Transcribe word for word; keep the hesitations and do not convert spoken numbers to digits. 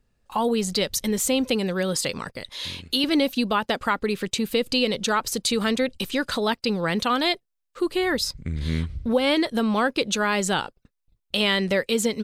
always dips. And the same thing in the real estate market. Mm. Even if you bought that property for two hundred fifty dollars and it drops to two hundred dollars, if you're collecting rent on it, who cares? Mm-hmm. When the market dries up and there isn't